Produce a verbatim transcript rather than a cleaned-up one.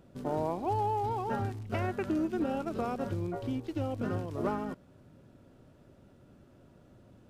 Oh, after do the never stop doing, keep you jumping all around.